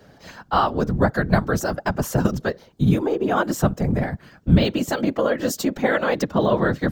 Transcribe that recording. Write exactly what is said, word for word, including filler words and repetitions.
uh, with record numbers of episodes, but you may be onto something there. Maybe some people are just too paranoid to pull over if you're